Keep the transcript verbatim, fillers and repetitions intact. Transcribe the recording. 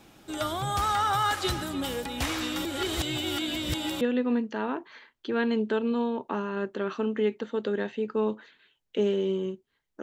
Yo le comentaba que iban en torno a trabajar un proyecto fotográfico eh,